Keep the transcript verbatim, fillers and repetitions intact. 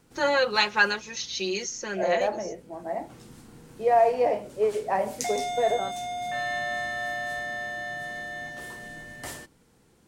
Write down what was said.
levar na justiça, né? Era mesmo, né? E aí a gente, a gente ficou esperando.